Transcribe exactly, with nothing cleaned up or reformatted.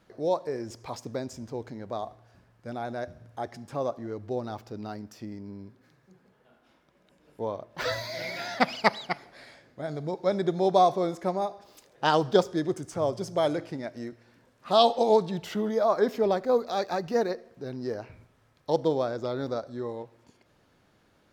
What is Pastor Benson talking about? Then I, I can tell that you were born after nineteen... What? when, the, when did the mobile phones come out? I'll just be able to tell just by looking at you how old you truly are. If you're like, oh, I, I get it, then yeah. Otherwise, I know that you're